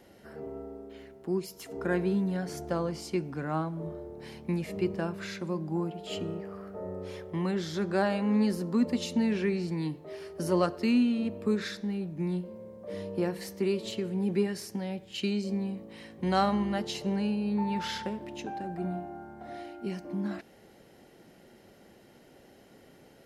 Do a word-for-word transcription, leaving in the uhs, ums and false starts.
Пусть в крови не осталось и грамма, не впитавшего горечи их. Мы сжигаем несбыточной жизни золотые и пышные дни, и о встрече в небесной отчизне нам ночные не шепчут огни. И от нашей